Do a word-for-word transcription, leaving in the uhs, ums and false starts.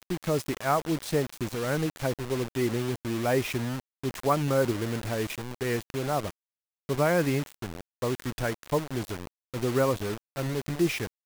because the outward senses are only capable of dealing with the relation which one mode of limitation bears to another, for they are the instruments by which we take cognizance of the relative and the condition,